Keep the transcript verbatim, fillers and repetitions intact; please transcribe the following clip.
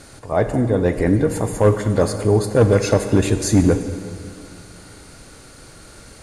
Verbreitung der Legende verfolgte das Kloster wirtschaftliche Ziele.